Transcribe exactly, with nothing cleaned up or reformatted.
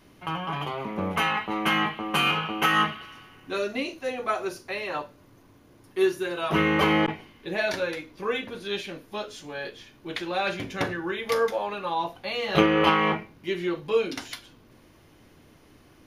Now the neat thing about this amp is that um, it has a three position foot switch which allows you to turn your reverb on and off and gives you a boost.